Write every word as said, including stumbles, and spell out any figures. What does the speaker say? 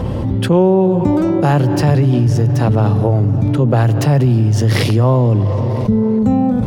تو برتری ز توهم، تو برتری ز خیال.